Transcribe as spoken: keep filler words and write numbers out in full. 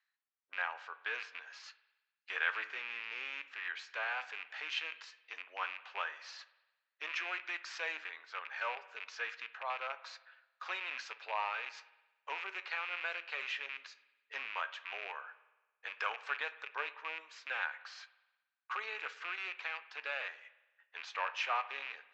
Now for business. Get everything you need for your staff and patients in one place. Enjoy big savings on health and safety products, cleaning supplies, over-the-counter medications, and much more. And don't forget the break room snacks. Create a free account today and start shopping at